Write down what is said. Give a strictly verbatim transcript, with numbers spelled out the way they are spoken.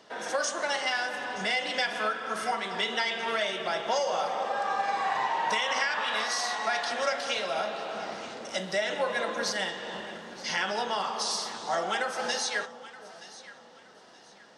First, we're going to have Mandy Meffert performing Midnight Parade by B O A, then Happiness by Kimura Kayla, and then we're going to present Pamela Moss, our winner from this year.